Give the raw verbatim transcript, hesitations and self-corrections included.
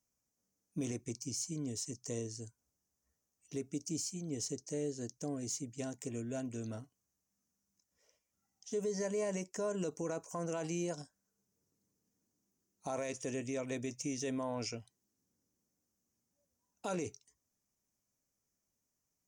Mais les petits cygnes se taisent. Les petits cygnes se taisent tant et si bien que le lendemain, « Je vais aller à l'école pour apprendre à lire. »« Arrête de dire des bêtises et mange. »« Allez !»